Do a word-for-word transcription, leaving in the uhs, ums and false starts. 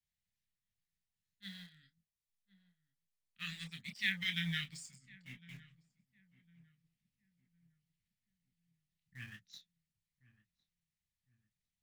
Hımm. Hımm. Anladım. ikiye bölünüyordu sizin toplum. Evet. Evet. Evet.